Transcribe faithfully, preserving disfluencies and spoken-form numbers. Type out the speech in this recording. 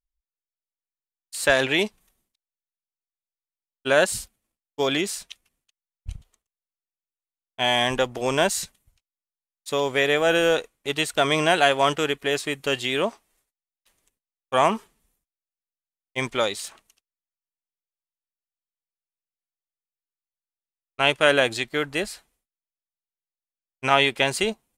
Salary plus police and bonus. So wherever it is coming null, I want to replace with the zero from employees. Now if I'll execute this, now you can see